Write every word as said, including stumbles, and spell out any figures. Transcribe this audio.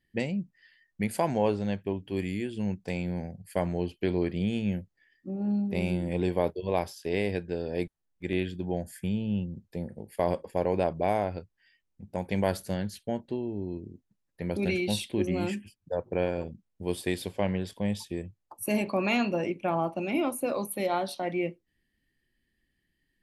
bem, bem famosa, né, pelo turismo, tem o famoso Pelourinho, tem o Hum, Elevador Lacerda, a Igreja do Bonfim, tem o Fa- Farol da Barra, então tem bastantes pontos, tem bastante pontos turísticos, né? turísticos que dá para você e sua família se conhecerem. Você recomenda ir pra lá também ou você, ou você acharia?